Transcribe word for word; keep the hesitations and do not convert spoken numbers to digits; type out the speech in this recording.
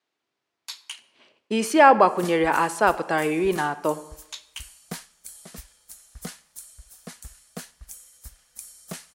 Isii agbakwunyere asaa pụtara iri na atọ.